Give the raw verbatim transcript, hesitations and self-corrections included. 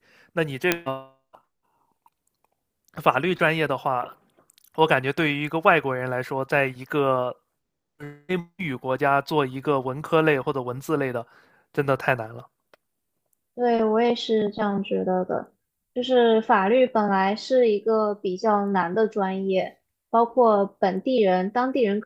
那你这个法律专业的话，我感觉对于一个外国人来说，在一个非母语国家做一个文科类或者文字类的，真的太难了。对，我也是这样觉得的。就是法律本来是一个比较难的专业，包括本地人、当地人